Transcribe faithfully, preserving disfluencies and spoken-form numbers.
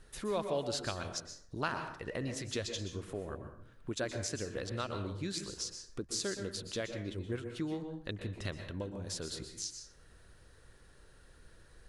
threw off all disguise, laughed at any suggestion of reform, which I considered as not only useless, but certain of subjecting me to ridicule and contempt among my associates.